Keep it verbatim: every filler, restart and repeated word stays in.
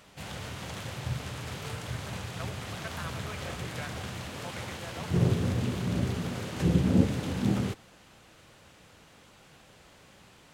แล้วมันก็ตามมาด้วยเงินเดือนพอเป็นเงินเดือนแล้ว